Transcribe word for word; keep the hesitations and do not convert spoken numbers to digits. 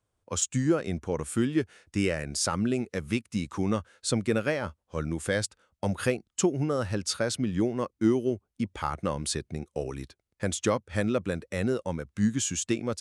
At styre en portefølje, det er en samling af vigtige kunder, som genererer, hold nu fast, omkring to hundrede og halvtreds millioner euro i partneromsætning årligt. Hans job handler blandt andet om at bygge systemer